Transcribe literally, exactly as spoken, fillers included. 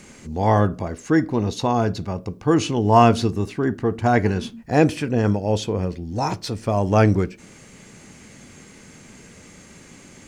Marred by frequent asides about the personal lives of the three protagonists, Amsterdam also has lots of foul language.